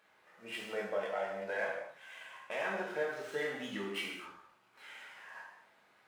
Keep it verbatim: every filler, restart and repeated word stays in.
which is made by A M D, and it has the same video chip.